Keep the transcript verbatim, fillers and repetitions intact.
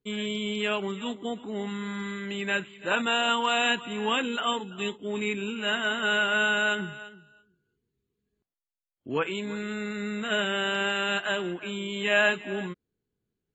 يرزقكم من السماوات والأرض قل الله وإنا أو إياكم